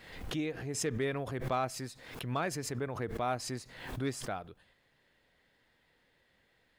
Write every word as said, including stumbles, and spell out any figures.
que receberam repasses, que mais receberam repasses do Estado.